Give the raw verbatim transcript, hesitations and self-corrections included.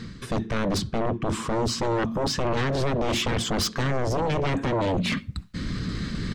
afetados pelo tufão são aconselhados a deixar suas casas imediatamente.